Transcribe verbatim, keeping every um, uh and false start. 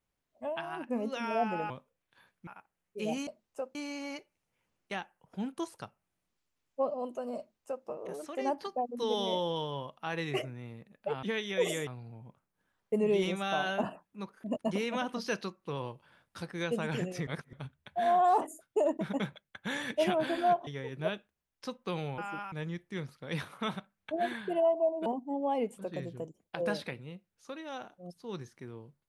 えあ、ー、めっちゃ悩んでるな。うわー。あ、えー、いや、ちょっと、いや、本当っすか？ほ本当に、ちょっと、いや、うーってなってそれちょったんですけどね。と、あれですね。あ、いやいやいやいや、あの、手ぬるいゲーですか？ マーの、ゲーマーとしてはちょっと格が下がるっていう手ぬるい。か。あーえ、いや、でもその、いやいや、な、ちょっともう、ですよ。何言ってるんですか？いや、やってる間にモンハンワイルズとか出たおかしいでしょ。あ、確りして、かにね。それはうん、そうですけど、